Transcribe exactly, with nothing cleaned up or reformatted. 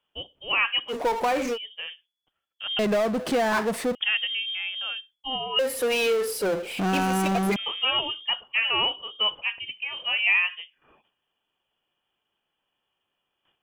O cocô ajuda. Melhor do que a água filtrada. Isso, isso. Ah. E você...